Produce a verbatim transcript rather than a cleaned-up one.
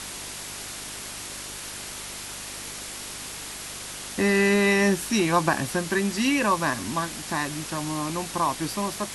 Eh, sì, vabbè, sempre in giro, beh, ma cioè, diciamo, non proprio. Sono stato